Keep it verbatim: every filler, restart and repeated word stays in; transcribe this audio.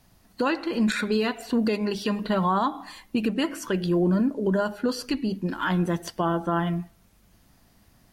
Sollte in schwer zugänglichem Terrain wie Gebirgsregionen oder Flussgebieten einsetzbar sein.